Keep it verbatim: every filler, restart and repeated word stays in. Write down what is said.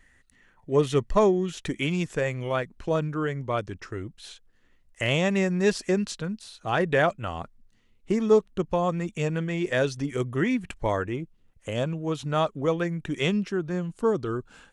was opposed to anything like plundering by the troops, and in this instance, I doubt not, he looked upon the enemy as the aggrieved party, and was not willing to injure them further